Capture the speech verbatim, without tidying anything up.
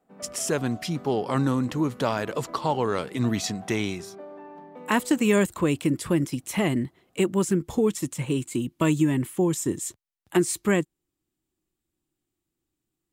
Seven people are known to have died of cholera in recent days. After the earthquake in twenty ten, it was imported to Haiti by U N forces and spread